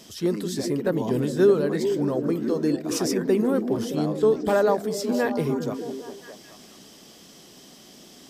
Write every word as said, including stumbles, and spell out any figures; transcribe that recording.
ciento sesenta millones de dólares, un aumento del sesenta y nueve por ciento para la oficina ejecutiva.